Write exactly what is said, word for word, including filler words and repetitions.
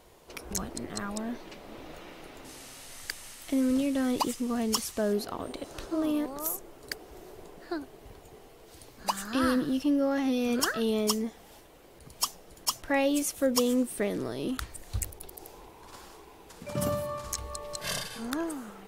what, an hour. And when you're done, you can go ahead and dispose all dead plants. And you can go ahead and praise for being friendly.